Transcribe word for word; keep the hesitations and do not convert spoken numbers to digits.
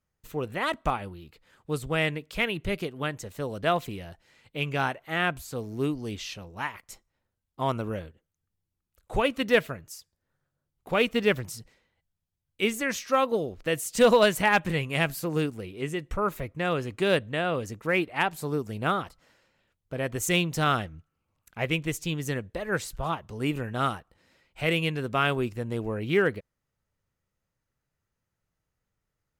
for that bye week was when Kenny Pickett went to Philadelphia and got absolutely shellacked on the road. Quite the difference. Quite the difference. Is there struggle that still is happening? Absolutely. Is it perfect? No. Is it good? No. Is it great? Absolutely not. But at the same time, I think this team is in a better spot, believe it or not, heading into the bye week than they were a year ago.